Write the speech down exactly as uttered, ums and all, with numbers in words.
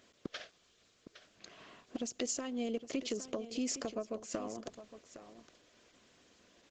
расписание электричек с Балтийского вокзала.